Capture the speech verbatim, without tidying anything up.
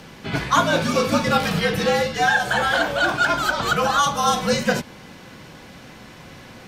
I'm gonna do the cooking up in here today. Yeah, that's right. No alcohol, please.